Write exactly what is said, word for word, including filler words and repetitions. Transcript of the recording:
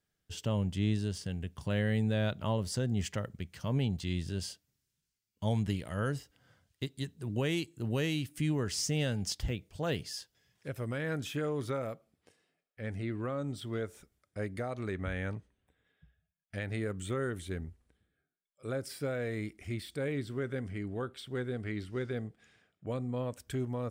on Jesus and declaring that, and all of a sudden you start becoming Jesus on the earth. It, it, the way the way fewer sins take place. If a man shows up and he runs with a godly man and he observes him, let's say he stays with him, he works with him, he's with him one month, two months,